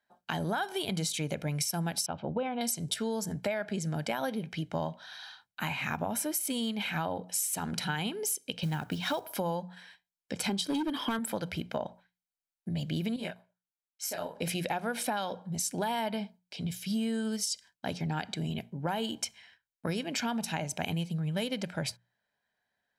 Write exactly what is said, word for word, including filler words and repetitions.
I love the industry that brings so much self-awareness and tools and therapies and modality to people. I have also seen how sometimes it cannot be helpful, potentially even harmful to people, maybe even you. So if you've ever felt misled, confused, like you're not doing it right, or even traumatized by anything related to personal